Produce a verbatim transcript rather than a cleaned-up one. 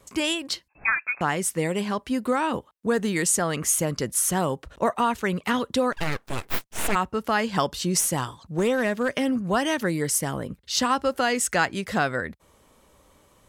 stage. Shopify's there to help you grow. Whether you're selling scented soap or offering outdoor outfits, Shopify helps you sell. Wherever and whatever you're selling, Shopify's got you covered.